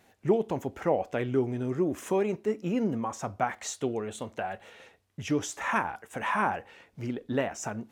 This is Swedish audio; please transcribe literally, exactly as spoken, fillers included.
Låt dem få prata i lugn och ro. För inte in massa backstory och sånt där just här. För här vill läsaren